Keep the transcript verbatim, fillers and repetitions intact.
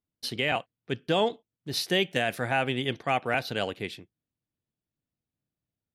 out. But don't mistake that for having the improper asset allocation.